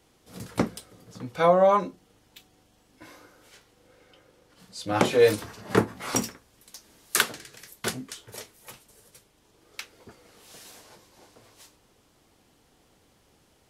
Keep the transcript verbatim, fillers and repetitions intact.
Some power on. Smash in. Oops.